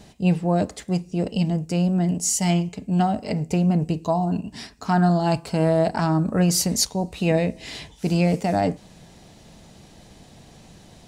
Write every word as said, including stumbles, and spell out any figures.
You've worked with your inner demon, saying, no, a demon be gone. Kind of like a um, recent Scorpio video that I